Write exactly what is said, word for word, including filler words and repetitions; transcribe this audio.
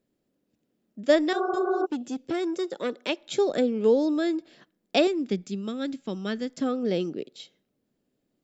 The number will be dependent on actual enrolment and the demand for mother tongue language